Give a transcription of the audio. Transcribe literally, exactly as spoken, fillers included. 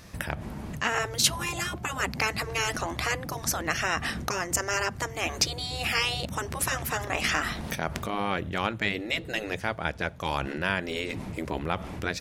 ครับช่วยเล่าประวัติการทำงานของท่านกงสุลนะคะก่อนจะมารับตำแหน่งที่นี่ให้คนผู้ฟังฟังหน่อยค่ะครับก็ย้อนไปนิดนึงนะครับอาจจะก่อนหน้านี้ที่ผมรับราช